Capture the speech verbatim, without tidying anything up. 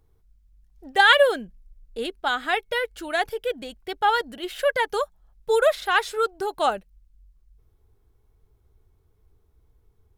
দারুণ! এই পাহাড়টার চূড়া থেকে দেখতে পাওয়া দৃশ্যটা তো পুরো শ্বাসরুদ্ধকর!